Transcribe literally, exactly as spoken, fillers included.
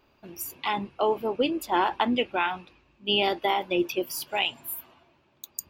and overwinter underground near their native springs.